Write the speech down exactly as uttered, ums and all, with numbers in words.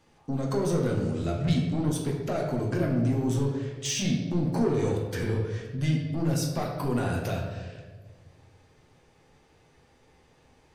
Una cosa da nulla, B, uno spettacolo grandioso, C, un coleottero, D, una spacconata.